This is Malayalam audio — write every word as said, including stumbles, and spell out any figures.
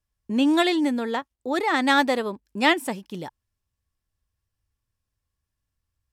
നിങ്ങളിൽ നിന്നുള്ള ഒരു അനാദരവും ഞാൻ സഹിക്കില്ല.